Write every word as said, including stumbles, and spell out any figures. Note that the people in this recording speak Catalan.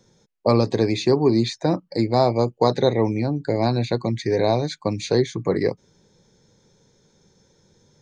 A la tradició budista, hi va haver quatre reunions que van ésser considerades consells superiors.